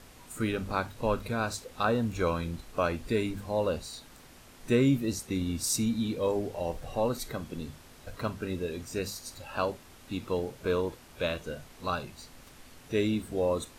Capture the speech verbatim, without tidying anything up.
Freedom Pact Podcast, I am joined by Dave Hollis. Dave is the C E O of Hollis Company, a company that exists to help people build better lives. Dave was